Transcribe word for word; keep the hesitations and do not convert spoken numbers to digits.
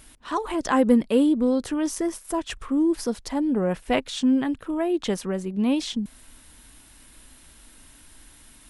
How had I been able to resist such proofs of tender affection and courageous resignation?